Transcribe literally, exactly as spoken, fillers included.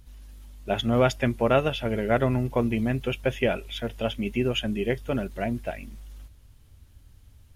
Las nuevas temporadas agregaron un condimento especial: ser transmitidos en directo en el prime time.